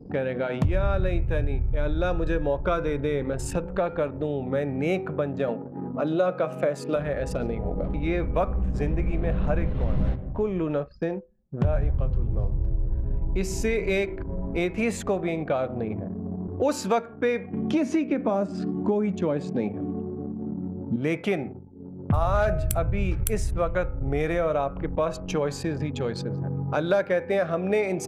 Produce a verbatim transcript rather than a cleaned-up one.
कहने लगा, या लैतनी, अल्लाह मुझे मौका दे दे, मैं सदका कर दूं, मैं नेक बन जाऊं। अल्लाह का फैसला है, ऐसा नहीं होगा। ये वक्त ज़िंदगी में हर एक को आना है। कुल्लु नफ्सिन ज़ाइक़तुल मौत, इससे एक एथिस्ट को भी इनकार नहीं है। उस वक्त पे किसी के पास कोई चॉइस नहीं है, लेकिन आज अभी इस वक्त मेरे और आपके पास चॉइसेस ही चॉइसेस हैं। अल्लाह कहते हैं हमने